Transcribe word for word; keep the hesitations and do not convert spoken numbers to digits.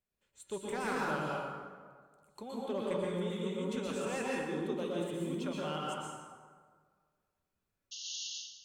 Stoccata contro che vince da sette, dovuto dargli fiducia a Mast.